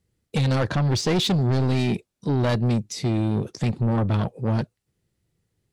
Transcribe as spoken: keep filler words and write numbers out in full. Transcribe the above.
And our conversation really led me to think more about what